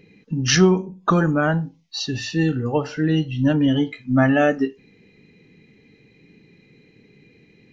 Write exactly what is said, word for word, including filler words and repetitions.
Joe Coleman se fait le reflet d'une Amérique malade.